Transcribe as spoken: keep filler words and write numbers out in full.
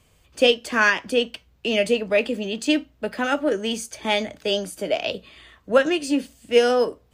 Take time, take, you know, take a break if you need to, but come up with at least ten things today. What makes you feel